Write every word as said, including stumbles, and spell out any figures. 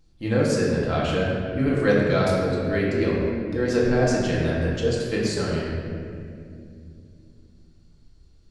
You know, said Natasha, you have read the Gospels a great deal. There is a passage in them that just fits Sonia.